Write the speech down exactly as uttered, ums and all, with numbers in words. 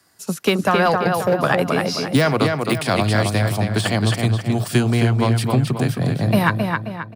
Dat het kind daar wel op voorbereid is. Ja, maar, dat, ja, maar dat, ik zou dan juist denken van bescherm dat kind nog veel meer, want je komt op tv. En, ja, ja, ja.